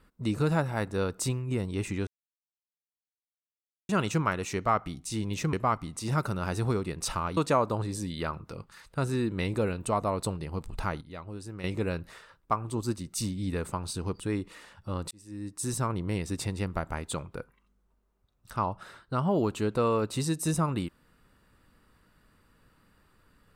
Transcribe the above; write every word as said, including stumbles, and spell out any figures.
理科太太的经验也许就像你去买的学霸笔记，你去买学霸笔记它可能还是会有点差异，都教的东西是一样的，但是每一个人抓到的重点会不太一样，或者是每一个人帮助自己记忆的方式会，所以呃，其实諮商里面也是千千百百种的。好，然后我觉得其实諮商里